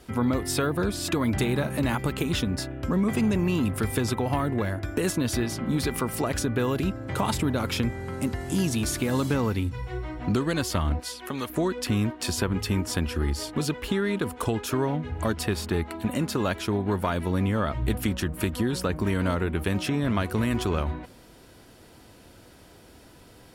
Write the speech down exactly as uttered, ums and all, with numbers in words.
Remote servers storing data and applications, removing the need for physical hardware. Businesses use it for flexibility, cost reduction, and easy scalability. The Renaissance, from the fourteenth to seventeenth centuries, was a period of cultural, artistic, and intellectual revival in Europe. It featured figures like Leonardo da Vinci and Michelangelo.